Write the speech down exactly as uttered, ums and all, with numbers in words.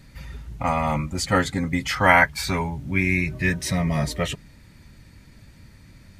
Um, this car is going to be tracked, so we did some uh, special